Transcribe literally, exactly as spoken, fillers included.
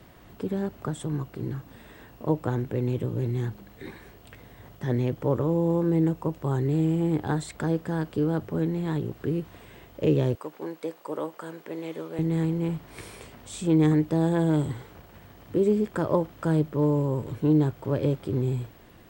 Kira kaso makina o kampeniro venea tane poro menoko pane askai ka kiwa poene ayupi e yai kopunte koro kampeniro venea ine sine anta piri ka okai po hinakwa ekine